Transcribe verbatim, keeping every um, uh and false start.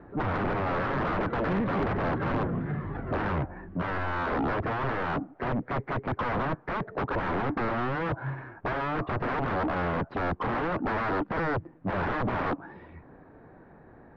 Mà cho là cái cái cái cái con hát Tết của cái làng của nó cho thấy là chỉ có ba tin và hai đạo